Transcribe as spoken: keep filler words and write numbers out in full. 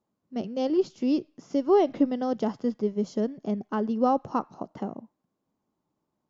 McNally Street Civil and Criminal Justice Division and Aliwal Park Hotel